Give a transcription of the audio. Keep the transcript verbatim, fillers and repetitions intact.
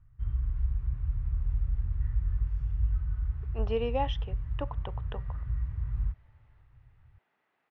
деревяшки тук тук тук